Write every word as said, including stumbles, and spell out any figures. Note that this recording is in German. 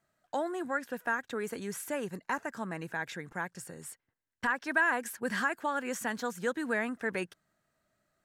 only works with factories that use safe and ethical manufacturing practices. Pack your bags with high-quality essentials you'll be wearing for vacation.